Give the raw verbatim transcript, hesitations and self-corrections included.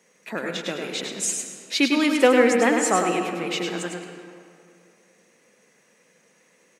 encourage donations. She believes donors then saw the information as a